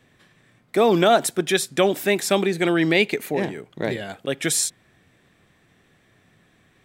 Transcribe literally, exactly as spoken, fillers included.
go nuts, but just don't think somebody's going to remake it for yeah, you. Right. Yeah. Like, just...